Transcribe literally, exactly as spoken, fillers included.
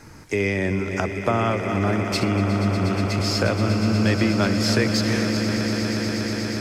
In about nineteen ninety-seven, maybe ninety-six,